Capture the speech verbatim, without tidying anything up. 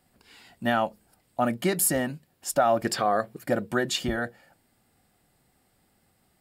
Now, on a Gibson style guitar, we've got a bridge here.